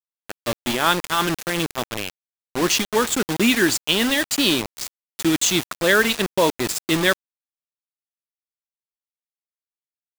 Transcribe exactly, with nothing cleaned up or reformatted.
of Beyond Common Training Company, where she works with leaders and their teams to achieve clarity and focus in their